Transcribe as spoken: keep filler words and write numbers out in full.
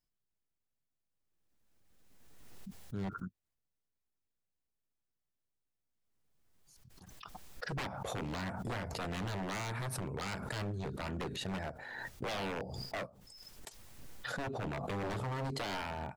อืมคือแบบผมอะอยากจะแนะนำว่าถ้าสมมติว่าการอยู่ตอนดึกใช่ไหมครับเราเออคือผมอะเป็นคนค่อนข้างที่จะ